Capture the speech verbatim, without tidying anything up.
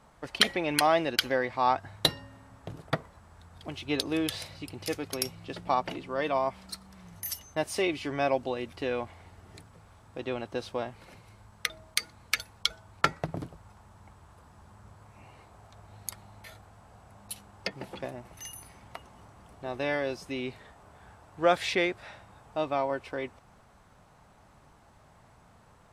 Worth keeping in mind that it's very hot. Once you get it loose, you can typically just pop these right off. That saves your metal blade too, by doing it this way. Okay. Now there is the rough shape of our trade.